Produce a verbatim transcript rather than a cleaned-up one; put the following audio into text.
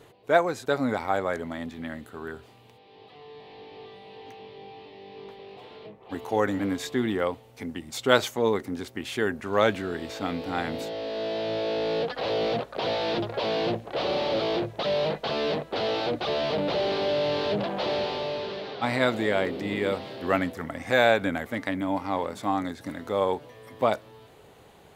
That was definitely the highlight of my engineering career. Recording in the studio can be stressful, it can just be sheer drudgery sometimes. I have the idea running through my head, and I think I know how a song is going to go, but